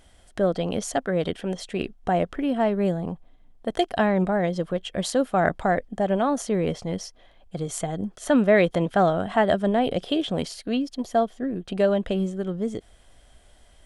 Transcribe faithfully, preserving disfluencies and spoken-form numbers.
building is separated from the street by a pretty high railing, the thick iron bars of which are so far apart that in all seriousness, it is said, some very thin fellow had of a night occasionally squeezed himself through to go and pay his little visit.